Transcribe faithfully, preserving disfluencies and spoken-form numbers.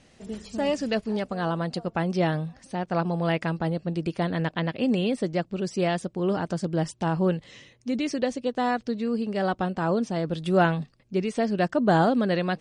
Saya sudah punya pengalaman cukup panjang. Saya telah memulai kampanye pendidikan anak-anak ini sejak berusia sepuluh atau sebelas tahun. Jadi sudah sekitar tujuh hingga delapan tahun saya berjuang. Jadi saya sudah kebal menerima